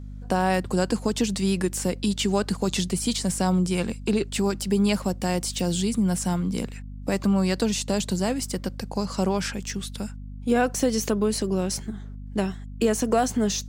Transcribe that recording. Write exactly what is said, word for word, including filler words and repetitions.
куда ты хочешь двигаться и чего ты хочешь достичь на самом деле, или чего тебе не хватает сейчас в жизни на самом деле. Поэтому я тоже считаю, что зависть — это такое хорошее чувство. Я, кстати, с тобой согласна. Да, я согласна, что